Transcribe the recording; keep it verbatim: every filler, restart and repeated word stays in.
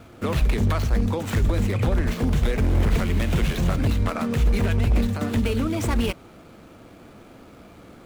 Los que pasan con frecuencia por el súper, los alimentos están disparados. Y también están... De lunes a viernes.